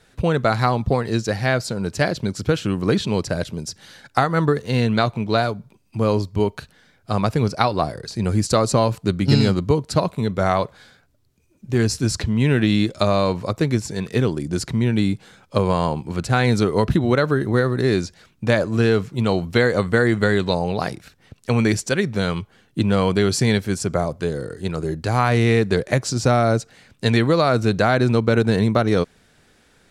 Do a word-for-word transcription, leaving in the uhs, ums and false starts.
point about how important it is to have certain attachments, especially relational attachments. I remember in Malcolm Gladwell's book, um, I think it was Outliers, you know, he starts off the beginning mm. of the book talking about there's this community of, I think it's in Italy, this community of um of Italians or, or people, whatever, wherever it is, that live, you know, very a very, very long life. And when they studied them, you know, they were seeing if it's about their, you know, their diet, their exercise, and they realized their diet is no better than anybody else.